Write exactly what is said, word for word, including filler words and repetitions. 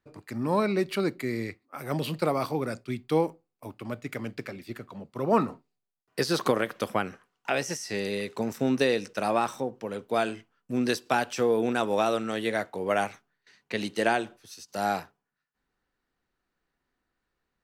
Porque no el hecho de que hagamos un trabajo gratuito automáticamente califica como pro bono. Eso es correcto, Juan. A veces se confunde el trabajo por el cual un despacho o un abogado no llega a cobrar, que literal pues está